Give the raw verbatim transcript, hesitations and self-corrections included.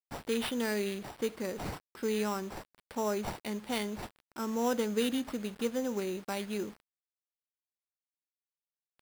stationery, stickers, crayons, toys, and pens are more than ready to be given away by you.